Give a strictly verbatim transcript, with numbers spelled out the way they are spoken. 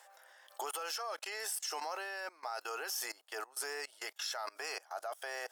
گزارش آکیست شمار مدارسی که روز یک شنبه هدف